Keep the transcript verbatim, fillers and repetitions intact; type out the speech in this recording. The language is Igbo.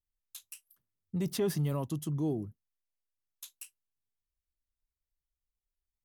Ndị Chelsea nyere ọtụtụ goolu.